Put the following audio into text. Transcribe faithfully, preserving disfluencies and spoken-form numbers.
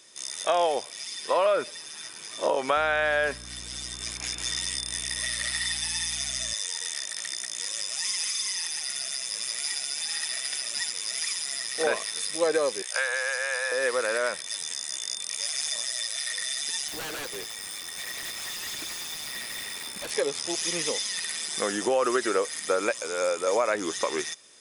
Oh, Lawrence. Oh, man. Wow, buat dah habis. Eh, eh, eh, buat dah kan? Buat dah habis. Let's get a spool finish off. No, you go all the way to the, the, the, the what are you stop with?